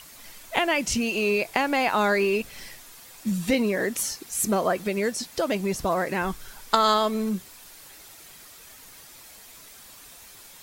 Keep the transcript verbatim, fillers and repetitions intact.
N I T E M A R E. Vineyards. Smell like vineyards. Don't make me spell right now. Um...